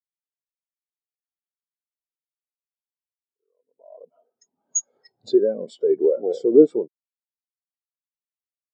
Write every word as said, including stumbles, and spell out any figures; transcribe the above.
On the bottom. See, that one stayed wet. wet. So this one.